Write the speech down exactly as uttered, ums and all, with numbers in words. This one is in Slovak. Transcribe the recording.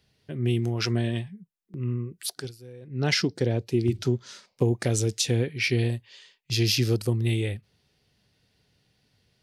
my môžeme skrze našu kreativitu poukázať, že, že život vo mne je.